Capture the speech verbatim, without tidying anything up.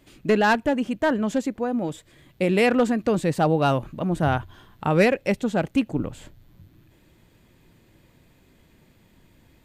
de la acta digital. No sé si podemos eh, leerlos entonces, abogado. Vamos a, a ver estos artículos.